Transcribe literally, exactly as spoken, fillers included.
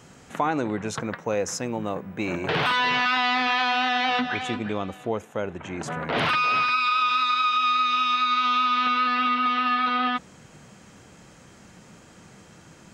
Finally, we're just going to play a single note B, which you can do on the fourth fret of the G string.